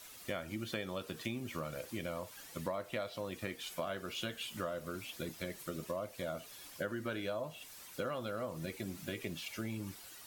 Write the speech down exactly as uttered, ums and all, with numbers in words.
Yeah, he was saying let the teams run it. You know, the broadcast only takes five or six drivers they pick for the broadcast. Everybody else, they're on their own. They can they can stream